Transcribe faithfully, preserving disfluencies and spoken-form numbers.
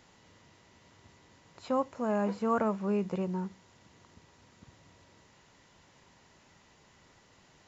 теплые озера выдрино